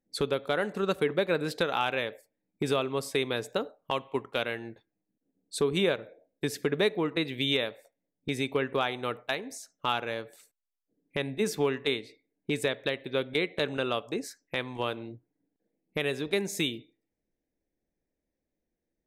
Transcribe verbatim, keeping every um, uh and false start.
So the current through the feedback resistor R F is almost same as the output current. So here this feedback voltage V F is equal to I zero times R F, and this voltage is applied to the gate terminal of this M one. And as you can see,